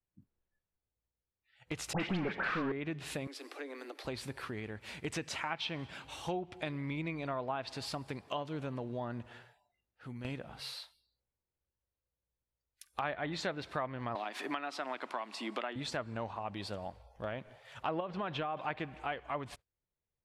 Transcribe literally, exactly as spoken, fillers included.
It's taking the created things and putting them in the place of the Creator. It's attaching hope and meaning in our lives to something other than the one who made us. I, I used to have this problem in my life. It might not sound like a problem to you, but I used to have no hobbies at all, right? I loved my job. I could, I, I would